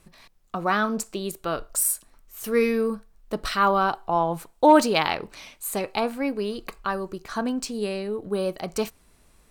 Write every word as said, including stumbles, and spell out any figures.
around these books through the power of audio. So every week I will be coming to you with a different